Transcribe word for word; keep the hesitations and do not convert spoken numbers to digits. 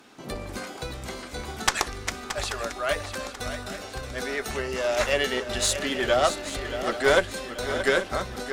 That should work, right? Maybe if we uh, edit it and just speed it up. We're good? We're good? Huh?